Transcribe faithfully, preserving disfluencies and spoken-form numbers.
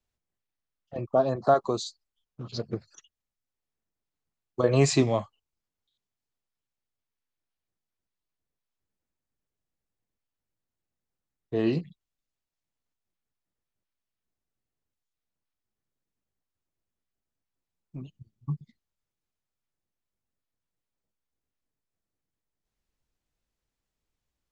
En, ta- en tacos. Buenísimo. Ok.